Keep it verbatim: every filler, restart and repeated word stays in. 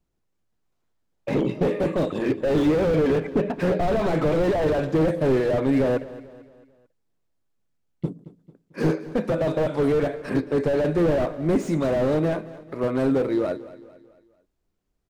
El Diego, ahora me acordé de la delantera de América. Para, para, porque era, nuestra delantera era Messi, Maradona, Ronaldo, Rival.